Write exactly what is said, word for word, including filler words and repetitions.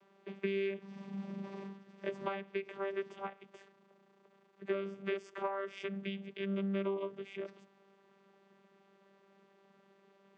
This might be kinda tight, because this car should be in the middle of the ship.